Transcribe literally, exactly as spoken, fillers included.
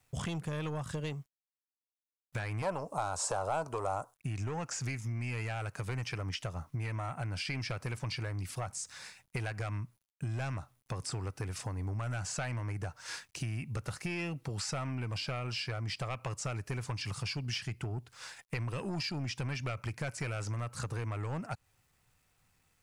אורחים כאלו או אחרים. והעניין הוא, הסערה הגדולה היא לא רק סביב מי היה על הכוונת של המשטרה, מי הם האנשים שהטלפון שלהם נפרץ, אלא גם למה פרצו לטלפונים ומה נעשה עם המידע. כי בתחקיר פורסם למשל שהמשטרה פרצה לטלפון של חשוד בשחיתות, הם ראו שהוא משתמש באפליקציה להזמנת חדרי מלון,